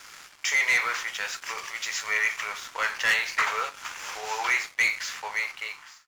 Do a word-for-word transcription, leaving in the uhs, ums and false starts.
three neighbors which has clo- which is very close. One Chinese neighbor who always bakes for me cakes.